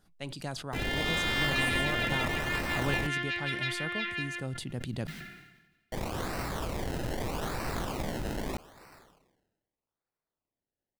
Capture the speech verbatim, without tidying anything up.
Thank you guys for rocking with us. If you want to know more about uh, what it means to be a part of the Inner Circle, please go to w w w